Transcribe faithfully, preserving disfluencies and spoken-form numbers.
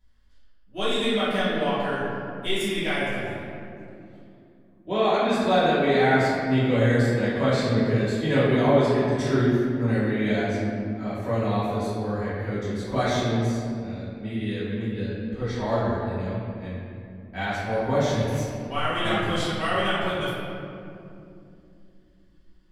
What do you think about Kemba Walker? Is he the guy that's going to Well, I'm just glad that we asked Nico Harrison that question because, you know, we always get the truth whenever you ask uh, front office or head coaches questions. Uh, media, we need to push harder, you know, and ask more questions. Why are we not pushing? Why are we not putting the